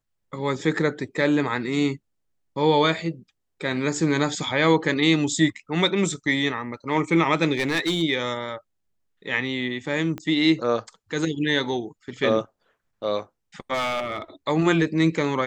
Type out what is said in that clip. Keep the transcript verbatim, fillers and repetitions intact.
هو الفكرة بتتكلم عن إيه؟ هو واحد كان راسم لنفسه حياة، وكان إيه موسيقي، هما اتنين موسيقيين عامة. هو الفيلم عامة غنائي، آه، يعني فاهم في إيه؟ اه. كذا أغنية جوه في الفيلم. اه. اه. فهما الاتنين كانوا